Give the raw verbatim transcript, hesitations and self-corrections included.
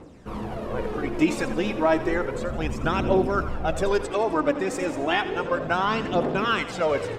Like a pretty decent lead right there, but certainly it's not over until it's over. But this is lap number nine of nine, so it's